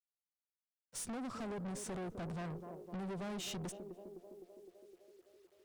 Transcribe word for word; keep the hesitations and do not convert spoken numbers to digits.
Снова холодный сырой подвал, навевающий без...